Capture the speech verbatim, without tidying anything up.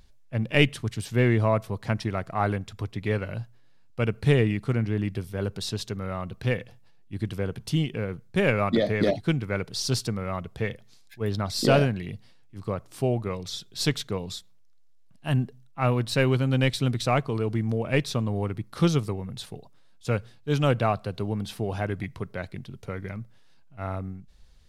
and eight, which was very hard for a country like Ireland to put together. But a pair, you couldn't really develop a system around a pair. You could develop a te- uh, pair around yeah, a pair, yeah. but you couldn't develop a system around a pair. Whereas now suddenly yeah. you've got four girls, six girls. And I would say within the next Olympic cycle, there'll be more eights on the water because of the women's four. So there's no doubt that the women's four had to be put back into the program. Um,